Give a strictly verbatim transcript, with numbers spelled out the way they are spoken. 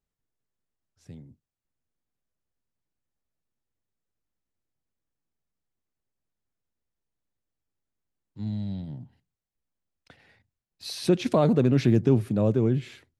Sim. Hum. Se eu te falar que eu também não cheguei até o final até hoje.